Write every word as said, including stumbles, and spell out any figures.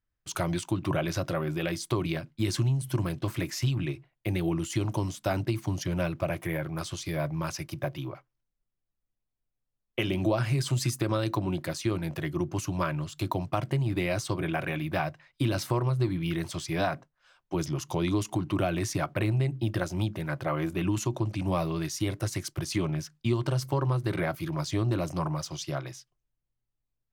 los cambios culturales a través de la historia y es un instrumento flexible, en evolución constante y funcional para crear una sociedad más equitativa. El lenguaje es un sistema de comunicación entre grupos humanos que comparten ideas sobre la realidad y las formas de vivir en sociedad, pues los códigos culturales se aprenden y transmiten a través del uso continuado de ciertas expresiones y otras formas de reafirmación de las normas sociales.